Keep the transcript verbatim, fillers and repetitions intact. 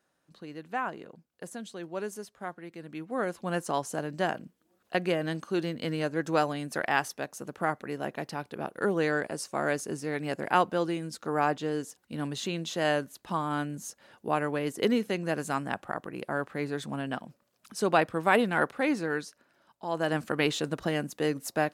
completed value. Essentially, what is this property going to be worth when it's all said and done? Again, including any other dwellings or aspects of the property, like I talked about earlier, as far as is there any other outbuildings, garages, you know, machine sheds, ponds, waterways, anything that is on that property. Our appraisers want to know. So by providing our appraisers all that information, the plans, bids, specs,